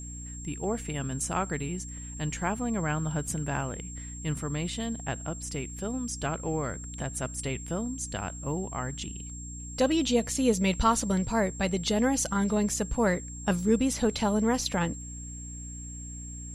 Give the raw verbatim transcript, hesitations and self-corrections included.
the Orpheum in Saugerties, and traveling around the Hudson Valley. Information at upstate films dot org. That's upstate films dot org. W G X C is made possible in part by the generous ongoing support of Ruby's Hotel and Restaurant.